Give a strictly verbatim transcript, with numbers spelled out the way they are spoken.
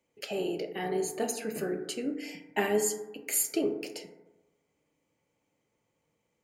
decayed and is thus referred to as extinct.